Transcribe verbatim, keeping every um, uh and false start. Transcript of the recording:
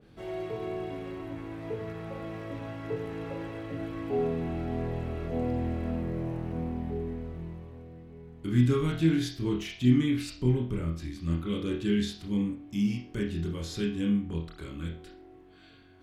Vydavateľstvo Čtimi v spolupráci s nakladateľstvom í päťsto dvadsaťsedem bodka net